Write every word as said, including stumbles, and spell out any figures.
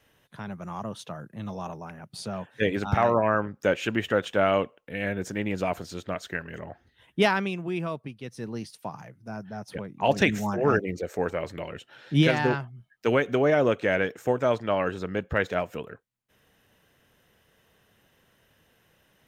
kind of an auto start in a lot of lineups. So yeah, he's a power uh, arm that should be stretched out, and it's an Indians offense that does not scare me at all. Yeah, I mean, we hope he gets at least five. That that's yeah, what I'll what take four innings at four thousand dollars. Yeah, the, the way the way I look at it, four thousand dollars is a mid-priced outfielder.